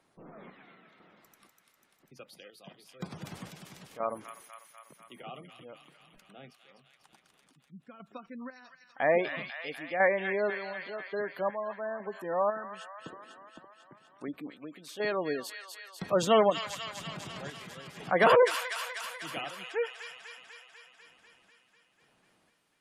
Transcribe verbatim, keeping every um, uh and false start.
He's upstairs, obviously. Got him. Got him, got him, got him, got him. You got him? Yep. Nice, bro. You got a fucking rat. Hey, hey, if you got any other ones up there, come on around with your arms. We can we can settle this. Oh, there's another one. I got him. You got him?